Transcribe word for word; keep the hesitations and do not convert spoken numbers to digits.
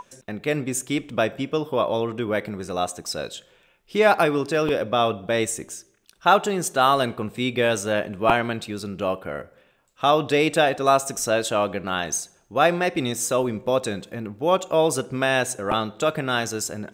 and can be skipped by people who are already working with Elasticsearch. Here I will tell you about basics. How to install and configure the environment using Docker. How data at Elasticsearch are organized. Why mapping is so important and what all that mess around tokenizers and